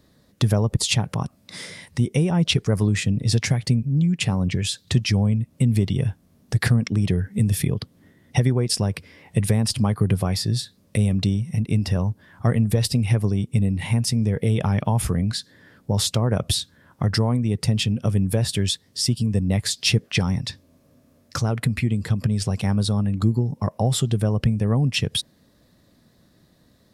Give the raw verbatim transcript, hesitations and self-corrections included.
develop its chatbot. The A I chip revolution is attracting new challengers to join NVIDIA, the current leader in the field. Heavyweights like Advanced Micro Devices, A M D, and Intel are investing heavily in enhancing their A I offerings, while startups are drawing the attention of investors seeking the next chip giant. Cloud computing companies like Amazon and Google are also developing their own chips.